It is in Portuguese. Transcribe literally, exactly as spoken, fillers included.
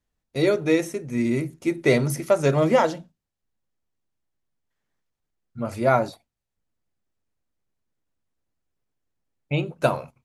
Eu decidi que temos que fazer uma viagem. Uma viagem? Então.